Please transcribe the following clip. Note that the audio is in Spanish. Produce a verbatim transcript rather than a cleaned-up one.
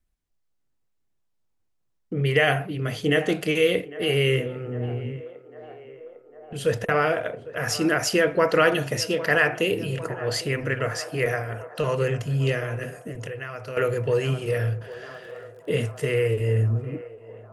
Mirá, imagínate que eh, yo estaba haciendo, hacía cuatro años que hacía karate y como siempre lo hacía todo el día, entrenaba todo lo que podía. Este,